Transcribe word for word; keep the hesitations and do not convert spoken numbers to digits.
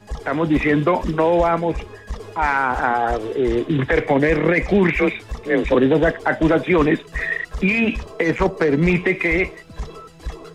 Estamos diciendo no vamos a, a eh, interponer recursos eh, sobre esas acusaciones, y eso permite que